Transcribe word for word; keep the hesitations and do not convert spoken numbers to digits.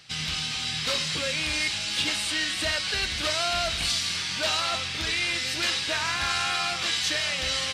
The blade kisses at the throats, the bleeds without a chance.